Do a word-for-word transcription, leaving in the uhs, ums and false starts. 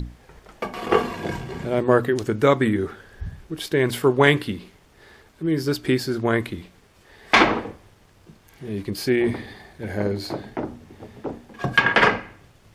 And I mark it with a W, which stands for wanky. That means this piece is wanky. And you can see it has